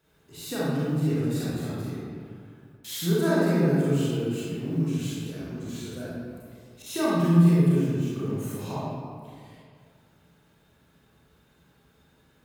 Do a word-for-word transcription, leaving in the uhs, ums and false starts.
象征界和想象界。实在界呢，就是属于物质世界、物质实在；象征界就是指各种符号。